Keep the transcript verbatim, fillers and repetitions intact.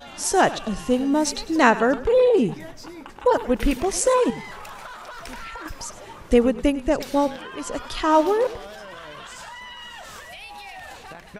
Such a thing must never be. What would people say? Perhaps they would think that Walt is a coward?